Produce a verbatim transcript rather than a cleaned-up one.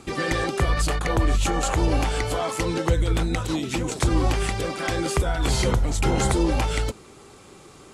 Even cuts are cold as true school. Far from the regular, nothing is used to. Them kind of style is something supposed to.